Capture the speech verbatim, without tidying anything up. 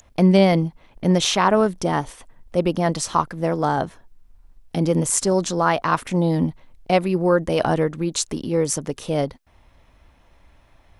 And then, in the shadow of death, they began to talk of their love. And in the still July afternoon, every word they uttered reached the ears of the kid.